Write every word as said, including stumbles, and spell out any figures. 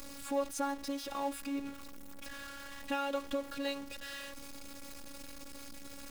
vorzeitig aufgeben. Herr Doktor Klink,